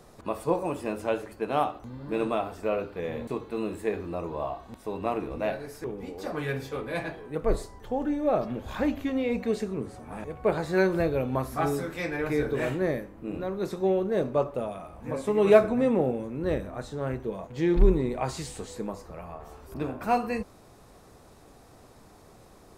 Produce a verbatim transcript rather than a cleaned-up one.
まあそうかもしれない。最初来てな、目の前走られて取ってるのにセーフになるわ。そうなるよね。ピッチャーも嫌でしょうね。やっぱり盗塁はもう配球に影響してくるんですよね。やっぱり走られないからまっすぐ系とかね、なるべくそこをねバッター、まあその役目もね足の人は十分にアシストしてますから。でも完全に